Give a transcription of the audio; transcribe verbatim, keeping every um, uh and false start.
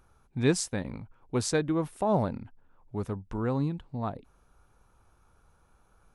This thing was said to have fallen with a brilliant light.